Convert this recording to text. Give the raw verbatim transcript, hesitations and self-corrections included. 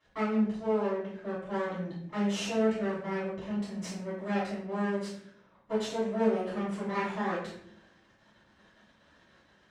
I implored her pardon. I assured her of my repentance and regret in words which did really come from my heart.